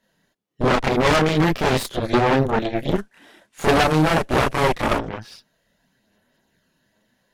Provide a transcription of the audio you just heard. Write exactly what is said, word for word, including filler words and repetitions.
La primera mina que estudió en Bolivia fue la mina de plata de Cabañas.